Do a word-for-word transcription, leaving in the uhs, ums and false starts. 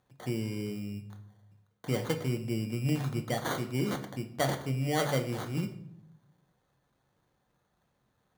c'est, c'est en fait le, le, le livre de P H C D, c'est parce que moi j'avais vu